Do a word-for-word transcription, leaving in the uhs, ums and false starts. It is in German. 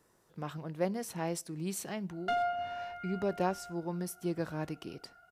machen. Und wenn es heißt, du liest ein Buch über das, worum es dir gerade geht.